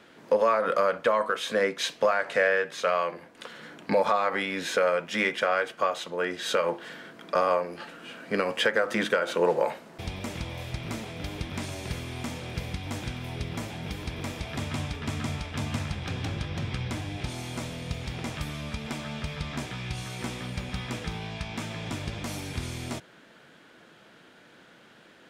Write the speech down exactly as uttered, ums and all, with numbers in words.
a lot of uh, darker snakes, blackheads, um, Mojaves, uh, G H Is possibly. So, um, you know, check out these guys a little while.